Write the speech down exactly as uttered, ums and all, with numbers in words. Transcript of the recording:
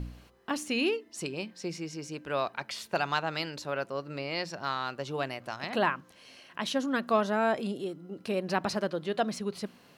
Ah, sí? Sí, sí, sí, sí, sí, però extremadament, sobretot més uh, de joveneta, eh? Clar, això és una cosa i, i, que ens ha passat a tots. Jo també he sigut